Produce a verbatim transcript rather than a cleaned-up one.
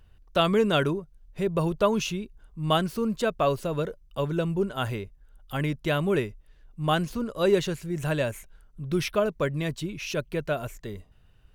तामिळनाडू हे बहुतांशी मान्सूनच्या पावसावर अवलंबून आहे आणि त्यामुळे मान्सून अयशस्वी झाल्यास दुष्काळ पडण्याची शक्यता असते.